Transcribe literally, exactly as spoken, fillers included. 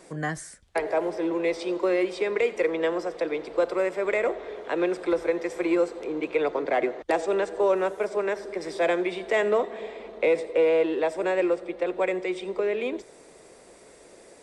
Arrancamos el lunes cinco de diciembre y terminamos hasta el veinticuatro de febrero, a menos que los frentes fríos indiquen lo contrario. Las zonas con más personas que se estarán visitando es eh, la zona del Hospital cuarenta y cinco del I M S S,